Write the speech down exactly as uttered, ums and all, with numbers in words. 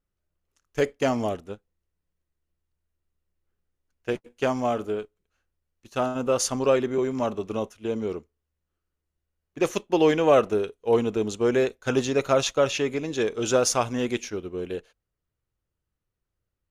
Tekken vardı. Tekken vardı. Bir tane daha samuraylı bir oyun vardı, adını hatırlayamıyorum. Bir de futbol oyunu vardı oynadığımız. Böyle kaleciyle karşı karşıya gelince özel sahneye geçiyordu böyle.